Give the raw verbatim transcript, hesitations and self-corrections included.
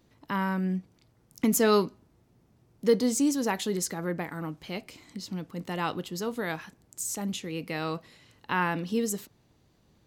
Um, and so the disease was actually discovered by Arnold Pick. I just want to point that out, which was over a century ago. Um, he was the